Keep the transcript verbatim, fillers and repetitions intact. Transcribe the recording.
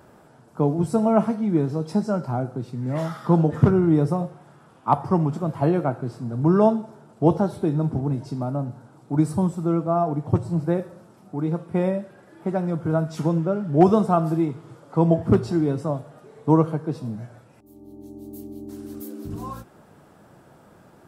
그 우승을 하기 위해서 최선을 다할 것이며 그 목표를 위해서 앞으로 무조건 달려갈 것입니다. 물론 못할 수도 있는 부분이 있지만은 우리 선수들과 우리 코칭 스텝, 우리 협회 회장님 비롯한 직원들 모든 사람들이 그 목표치를 위해서 노력할 것입니다.